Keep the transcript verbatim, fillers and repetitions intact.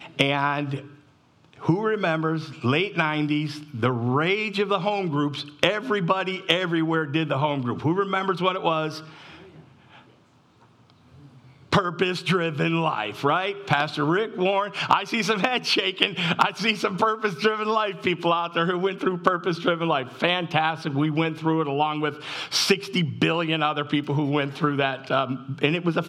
And who remembers, late nineties, the rage of the home groups, everybody everywhere did the home group. Who remembers what it was? Purpose-driven life, right? Pastor Rick Warren. I see some head shaking. I see some purpose-driven life people out there who went through purpose-driven life. Fantastic. We went through it along with sixty billion other people who went through that. Um, and it was a